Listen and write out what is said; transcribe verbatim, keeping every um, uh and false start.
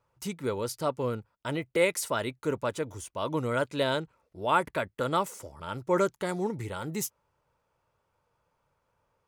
अर्थीक वेवस्थापन आनी टॅक्स फारीक करपाच्या घुसपागोंदळांतल्यान वाट काडटना फोंडांत पडत काय म्हूण भिरांत दिसता.